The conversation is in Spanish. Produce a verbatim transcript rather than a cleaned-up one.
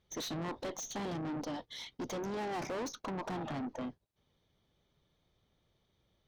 Se llamó Pet Salamander y tenía a Rose como cantante.